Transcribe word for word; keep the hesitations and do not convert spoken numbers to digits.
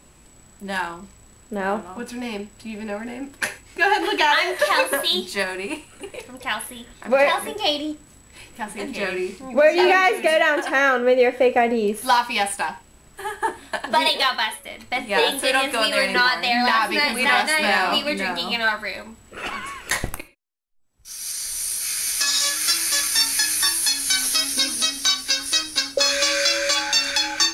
No. No? What's her name? Do you even know her name? Go ahead and look at it. I'm Kelsey. Jody. I'm Kelsey. I'm Where? Kelsey and Katie. Kelsey and, and Jody. Where do you guys go downtown with your fake I Ds? La Fiesta. But it got busted. The yeah, thing so is, we, we were anymore. not there last night. We, night, night. we were drinking no. in our room.